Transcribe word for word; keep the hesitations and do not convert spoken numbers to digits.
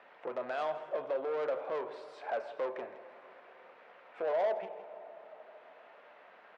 For the mouth of the Lord of hosts has spoken. For all people